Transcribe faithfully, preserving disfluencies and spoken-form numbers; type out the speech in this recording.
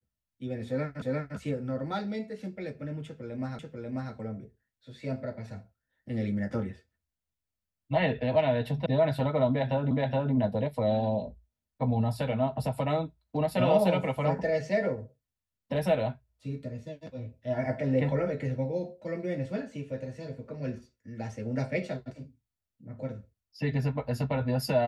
Y Venezuela, Venezuela sí, normalmente siempre le pone muchos problemas, muchos problemas a Colombia. Eso siempre ha pasado en eliminatorias. No, y, eh, bueno, de hecho, este de Venezuela-Colombia, esta, esta esta eliminatoria fue como uno cero, ¿no? O sea, fueron uno cero, dos cero, No, pero fue fueron tres cero. tres cero. Sí, tres cero. fue. Eh, Aquel de ¿Qué? Colombia, que se jugó Colombia-Venezuela, sí, fue tres cero. Fue como el- la segunda fecha, algo así, me acuerdo. Sí, que ese, ese partido se